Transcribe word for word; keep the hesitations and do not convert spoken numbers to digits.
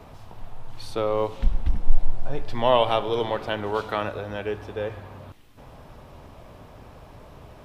So I think tomorrow I'll have a little more time to work on it than I did today.